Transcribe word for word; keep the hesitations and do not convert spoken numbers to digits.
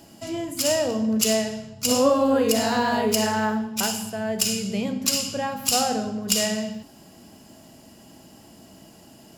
Dizer, ô mulher, ô ia, ia, passa de dentro pra fora, ô mulher.